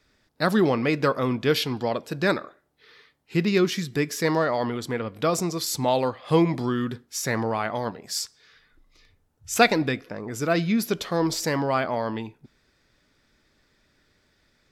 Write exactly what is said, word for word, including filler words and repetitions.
Everyone made their own dish and brought it to dinner. Hideyoshi's big samurai army was made up of dozens of smaller, home-brewed samurai armies. Second big thing is that I use the term samurai army